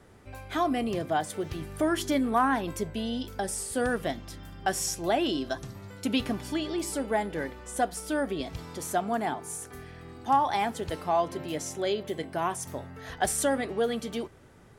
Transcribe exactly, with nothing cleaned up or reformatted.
How many of us would be first in line to be a servant, a slave, to be completely surrendered, subservient to someone else? Paul answered the call to be a slave to the gospel, a servant willing to do